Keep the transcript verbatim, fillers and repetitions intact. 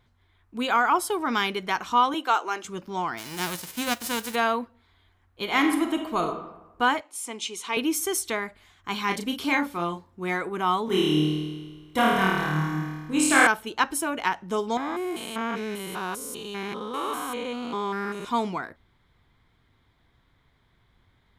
We are also reminded that Holly got lunch with Lauren. That was a few episodes ago. It ends with the quote, "But since she's Heidi's sister, I had to be careful where it would all lead." Dun dun dun. We start off the episode at the Lauren homework.